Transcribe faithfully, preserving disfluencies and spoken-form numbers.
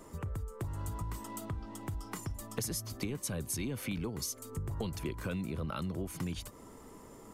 Es ist derzeit sehr viel los und wir können Ihren Anruf nicht